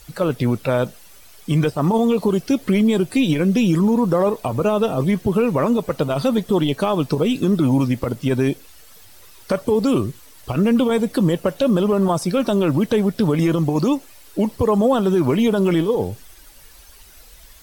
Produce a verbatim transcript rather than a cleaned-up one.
கலட்டிவிட்டார். இந்த சம்பவங்கள் குறித்து பிரீமியருக்கு இரண்டு இருநூறு டாலர் அபராத அறிவிப்புகள் வழங்கப்பட்டதாக விக்டோரிய காவல்துறை இன்று உறுதிப்படுத்தியது. தற்போது பன்னெண்டு வயதுக்கு மேற்பட்ட மெல்பர்ன் வாசிகள் தங்கள் வீட்டை விட்டு வெளியேறும் போது உட்புறமோ அல்லது வெளியிடங்களிலோ